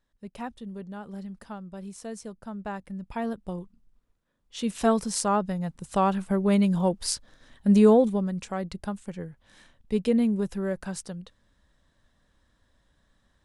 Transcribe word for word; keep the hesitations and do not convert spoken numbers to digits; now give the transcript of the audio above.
The captain would not let him come, but he says he'll come back in the pilot boat." She fell to sobbing at the thought of her waning hopes, and the old woman tried to comfort her, beginning with her accustomed